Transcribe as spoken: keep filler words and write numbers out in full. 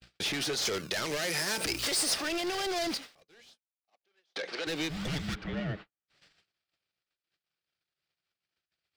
Massachusetts are downright happy. This is spring in New England. Others optimistic. They're going to be